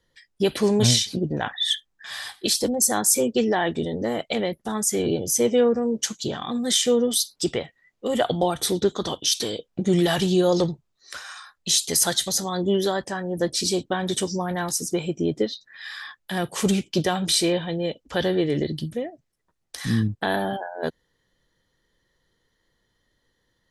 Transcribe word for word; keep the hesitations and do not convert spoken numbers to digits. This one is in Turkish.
Yapılmış Evet. günler. İşte mesela sevgililer gününde evet ben sevgilimi seviyorum, çok iyi anlaşıyoruz gibi. Öyle abartıldığı kadar işte güller yığalım. İşte saçma sapan gül zaten ya da çiçek bence çok manasız bir hediyedir. Ee, kuruyup giden bir şeye hani para verilir gibi. Hmm. Ee,